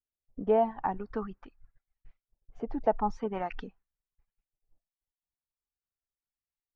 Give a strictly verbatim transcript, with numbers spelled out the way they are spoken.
Guerre à l'autorité. C'est toute la pensée des laquais.